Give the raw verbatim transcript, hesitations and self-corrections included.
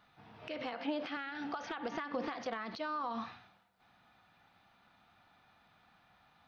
cái phèo khi tha có sạp để xa của thạ chả cho